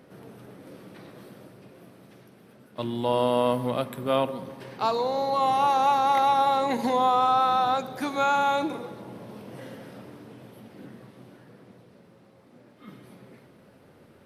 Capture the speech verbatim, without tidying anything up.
الله أكبر الله أكبر.